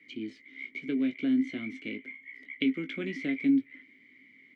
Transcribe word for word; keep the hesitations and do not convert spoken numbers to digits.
to the wetland soundscape. April twenty-second,